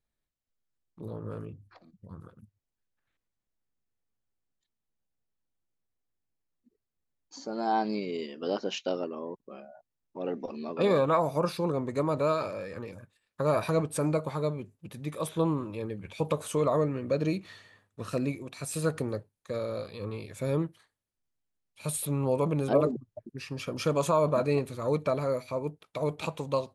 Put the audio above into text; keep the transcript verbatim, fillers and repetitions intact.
اللهم امين. اللهم امين. بس انا يعني بدات اشتغل اهو في حوار البرمجه ده. ايوه، لا هو حوار الشغل جنب الجامعه ده يعني حاجه حاجه بتساندك، وحاجه بت- بتديك اصلا، يعني بتحطك في سوق العمل من بدري، وتخليك وتحسسك انك آه، يعني فاهم، تحس ان الموضوع بالنسبه لك ايوه. مش مش مش هيبقى صعب بعدين. انت اتعودت على حاجه، اتعودت اتعودت تحط في ضغط.